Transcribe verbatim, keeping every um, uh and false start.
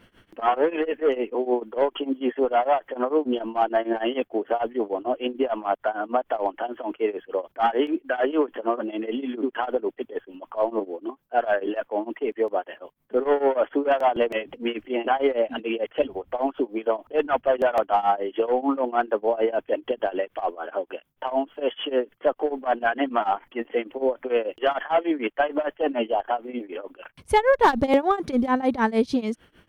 ဒါပဲလေဟိုဒေါခင်ကြီးဆိုတာကကျွန်တော်တို့မြန်မာနိုင်ငံရဲ့ကိုစားပြုပေါ့နော်အိန္ဒိယမှာတာမတ်တောင်ထမ်းဆောင်ခဲ့တယ်ဆိုတော့ဒါလေးဒါကြီးကိုကျွန်တော်အနေနဲ့လိလူထားတယ်လို့ဖြစ်တယ်ဆိုမကောင်းလို့ပေါ့နော်အဲ့ဒါလည်းအကုန်လုံးထည့်ပြောပါတယ်ဟုတ်သူတို့အစိုးရကလည်းဒီပြင်သားရဲ့အနေအချက်ကိုတောင်းဆိုပြီးတော့အဲ့နောက်ပိုင်းကျတော့ဒါရုံးလုပ်ငန်းတဘောအရာပြန်တက်တာလည်းပါပါတယ်ဟုတ်ကဲ့ထောင်ဆက်ချက်ချက်ကိုဘာနာနဲ့မှာပြင်ဆင်ဖို့အတွက်ရထားပြီးပြီတိုက်ပါချက်နဲ့ရထားပြီးပြီဟုတ်ကဲ့ဆရာတို့ဒါဘယ်တော့မှတင်ပြလိုက်တာလဲရှင်